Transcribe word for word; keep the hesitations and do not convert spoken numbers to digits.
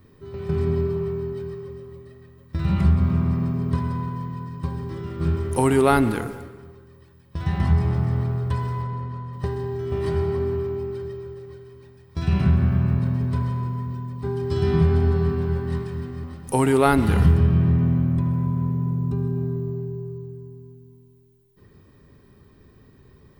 Audiolandr. Audiolandr.